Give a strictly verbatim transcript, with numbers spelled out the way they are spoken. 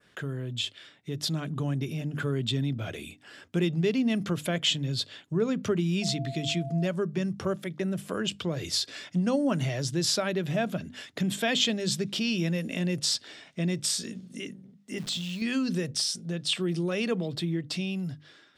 courage. It's not going to encourage anybody. But admitting imperfection is really pretty easy because you've never been perfect in the first place. And no one has this side of heaven. Confession is the key, and it, and it's and it's it, it's you that's that's relatable to your teen